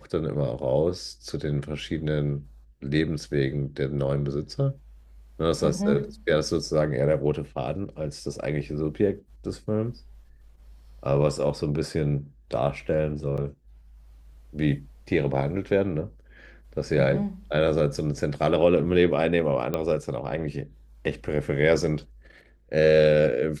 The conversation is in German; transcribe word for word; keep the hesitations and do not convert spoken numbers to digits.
dann immer raus zu den verschiedenen Lebenswegen der neuen Besitzer. Ne, Das heißt, äh, Mhm. das Pferd ist sozusagen eher der rote Faden als das eigentliche Subjekt des Films, aber was auch so ein bisschen darstellen soll, wie Tiere behandelt werden, ne? Dass sie halt Mhm. einerseits so eine zentrale Rolle im Leben einnehmen, aber andererseits dann auch eigentlich echt peripherär sind, äh,